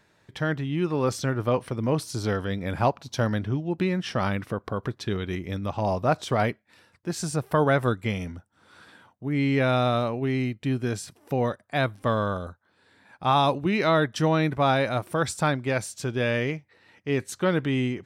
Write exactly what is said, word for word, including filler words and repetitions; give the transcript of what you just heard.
We turn to you, the listener, to vote for the most deserving and help determine who will be enshrined for perpetuity in the hall. That's right. This is a forever game. We uh, we do this forever. Uh, we are joined by a first-time guest today. It's going to be